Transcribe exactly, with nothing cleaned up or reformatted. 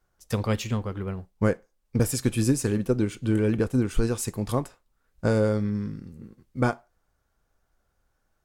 T'es encore étudiant, quoi, globalement. Ouais. Bah, c'est ce que tu disais, c'est la liberté de, de, la liberté de choisir ses contraintes. Euh, bah,